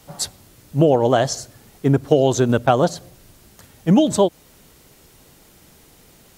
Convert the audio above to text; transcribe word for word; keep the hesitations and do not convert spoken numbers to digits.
more or less, in the pores in the pellet. In molten salt,